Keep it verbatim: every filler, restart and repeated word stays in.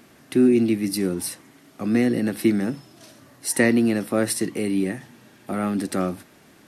Two individuals, a male and a female, standing in a forested area around the top.